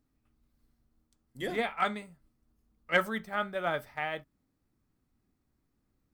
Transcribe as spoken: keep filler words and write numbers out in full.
Yeah. Yeah, I mean, every time that I've had